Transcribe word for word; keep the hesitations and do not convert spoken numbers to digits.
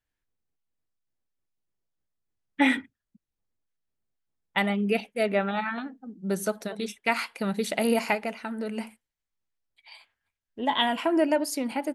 انا نجحت يا جماعة بالظبط، مفيش كحك مفيش اي حاجة الحمد لله. لا انا الحمد لله، بصي من حته